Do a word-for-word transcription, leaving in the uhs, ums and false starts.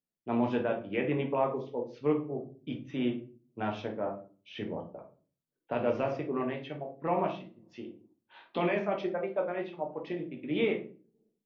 nam može dati jedini blagoslov, svrhu i cilj našega života. Tada zasigurno nećemo promašiti cilj. To ne znači da nikada nećemo počiniti grijeh,